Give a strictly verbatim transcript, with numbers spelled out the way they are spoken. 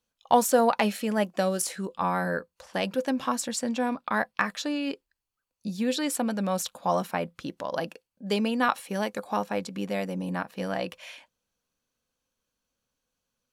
Also, I feel like those who are plagued with imposter syndrome are actually usually some of the most qualified people. Like, they may not feel like they're qualified to be there. They may not feel like